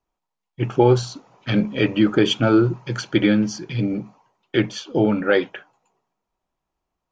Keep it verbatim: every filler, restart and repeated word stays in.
It was an educational experience in its own right.